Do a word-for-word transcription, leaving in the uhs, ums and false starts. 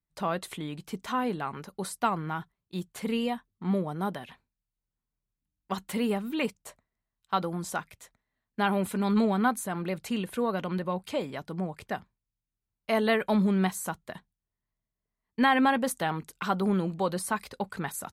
ta ett flyg till Thailand och stanna i tre månader. Vad trevligt, hade hon sagt när hon för någon månad sedan blev tillfrågad om det var okej att de åkte. Eller om hon mässat det. Närmare bestämt hade hon nog både sagt och mässat.